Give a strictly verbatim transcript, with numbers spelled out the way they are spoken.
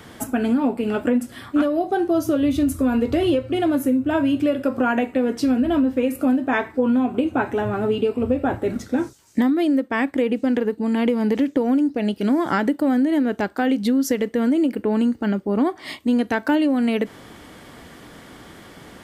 பண்ணுங்க ஓகேங்களா फ्रेंड्स இந்த ஓபன் போர் சொல்யூஷன்ஸ்க்கு வந்துட்டு எப்படி நம்ம சிம்பிளா வீட்ல இருக்க ப்ராடக்ட்ட வச்சு வந்து நம்ம ஃபேஸ்க்கு வந்து பேக் பண்ணனும் அப்படி பார்க்கலாம் வாங்க வீடியோக்குள்ள போய் பார்த்து தெரிஞ்சுக்கலாம் நம்ம இந்த பேக் ரெடி பண்றதுக்கு முன்னாடி வந்துட்டு டோனிங் பண்ணிக்கணும் அதுக்கு வந்து நம்ம தக்காளி ஜூஸ் எடுத்து வந்து இன்னைக்கு டோனிங் பண்ண போறோம் நீங்க தக்காளி ஒன்னு எடுத்து